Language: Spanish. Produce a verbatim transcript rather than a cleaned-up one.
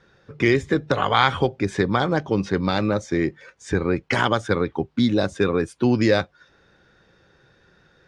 que este trabajo que semana con semana se, se recaba, se recopila, se reestudia,